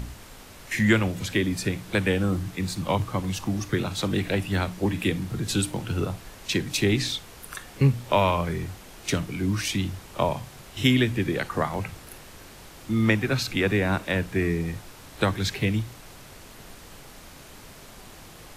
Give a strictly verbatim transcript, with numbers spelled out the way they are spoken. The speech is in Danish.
hyre nogle forskellige ting. Blandt andet en sådan upcoming skuespiller, som ikke rigtig har brudt igennem på det tidspunkt, der hedder Chevy Chase. Mm. Og øh, John Belushi og hele det der crowd. Men det der sker, det er, at øh, Douglas Kenney